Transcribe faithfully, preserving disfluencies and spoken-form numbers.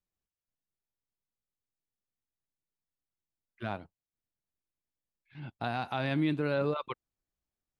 Claro. A, a- a mí me entró la duda